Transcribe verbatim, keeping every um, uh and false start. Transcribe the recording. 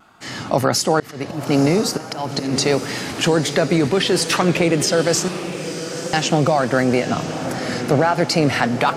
Over a story for the Evening News that delved into George W. Bush's truncated service in the National Guard during Vietnam. The Rather team had got